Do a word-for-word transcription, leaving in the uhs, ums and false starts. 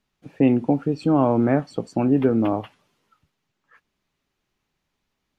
fait une confession à Homer sur son lit de mort.